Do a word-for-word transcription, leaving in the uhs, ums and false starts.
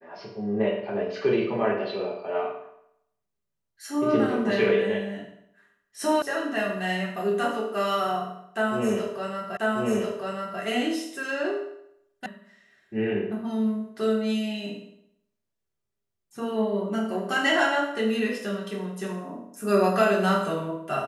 あそこもね、かなり作り込まれたショーだから、見そうてみて面なんだよ白いよね。ね。そうしちゃうんだよね。やっぱ歌とか、ダンスとうん、か、なんか、ダンスとうん、か、なんか演出うん、本当に、そう、なんかお金払って見る人の気持ちもすごいわかるなと思った。